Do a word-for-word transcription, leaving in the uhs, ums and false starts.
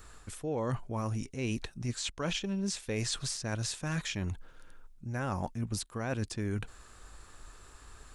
Before, while he ate, the expression in his face was satisfaction. Now it was gratitude.